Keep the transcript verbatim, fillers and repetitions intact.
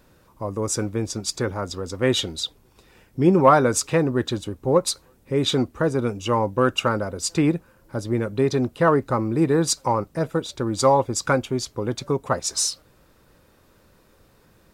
although Saint Vincent still has reservations. Meanwhile, as Ken Richards reports, Haitian President Jean-Bertrand Aristide has been updating CARICOM leaders on efforts to resolve his country's political crisis.